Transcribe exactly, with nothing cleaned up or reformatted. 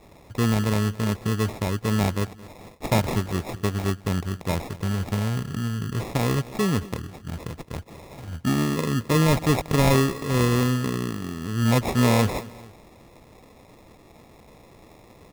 Tutaj na granicy naszego sajtu nawet starsze dzieci powyżej piątej klasy to nie są stałe lekcyjne w policji niestety. I ponieważ to jest kraj yy, mocno